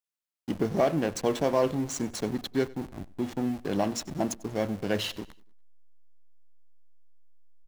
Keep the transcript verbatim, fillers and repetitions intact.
Die Behörden der Zollverwaltung sind zur Mitwirkung an Prüfungen der Landesfinanzbehörden berechtigt.